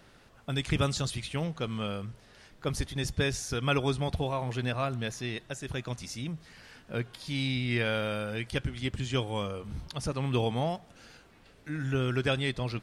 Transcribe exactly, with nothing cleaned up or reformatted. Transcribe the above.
un écrivain de science-fiction, comme, euh, comme c'est une espèce malheureusement trop rare en général, mais assez, assez fréquente ici, euh, qui, euh, qui a publié plusieurs, euh, un certain nombre de romans. Le, le dernier étant, je